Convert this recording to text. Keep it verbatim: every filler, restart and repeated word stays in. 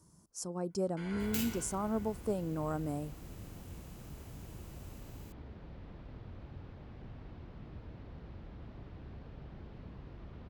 So I did a mean, dishonorable thing, Nora May.